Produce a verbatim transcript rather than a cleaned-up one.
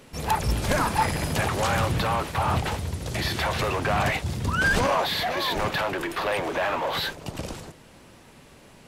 That wild dog pup. He's a tough little guy. Boss, this is no time to be playing with animals.